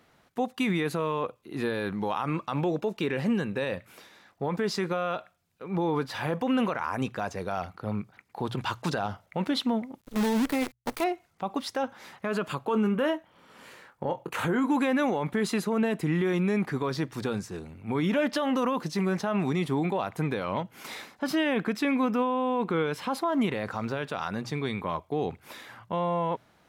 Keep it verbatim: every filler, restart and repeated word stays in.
뽑기 위해서 이제 뭐 안 안 보고 뽑기를 했는데 원필 씨가 뭐 잘 뽑는 걸 아니까 제가 그럼 그거 좀 바꾸자. 원필 씨 뭐 뭐 오케이 오케이 바꿉시다. 해가지고 바꿨는데 어 결국에는 원필 씨 손에 들려 있는 그것이 부전승. 뭐 이럴 정도로 그 친구는 참 운이 좋은 것 같은데요. 사실 그 친구도 그 사소한 일에 감사할 줄 아는 친구인 것 같고 어.